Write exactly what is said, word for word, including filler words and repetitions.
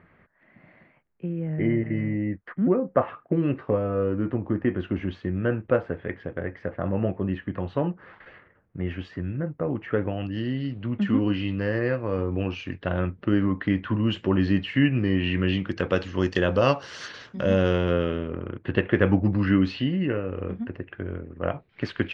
Et euh, Et hmm, toi, par contre, euh, de ton côté, parce que je sais même pas, ça fait que ça fait, que ça fait un moment qu'on discute ensemble, mais je sais même pas où tu as grandi, d'où tu es mhm. originaire. Euh, bon, tu as un peu évoqué Toulouse pour les études, mais j'imagine que tu n'as pas toujours été là-bas. Mhm, Euh, peut-être que tu as beaucoup bougé aussi. Euh, mhm. peut-être que, voilà. Qu'est-ce que